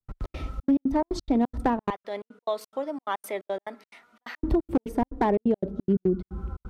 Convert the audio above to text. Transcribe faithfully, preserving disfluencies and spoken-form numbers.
مهمتر از شناخت و قدردانی، بازخورد مؤثر دادن و حتی فرصت برای یادگیری بود.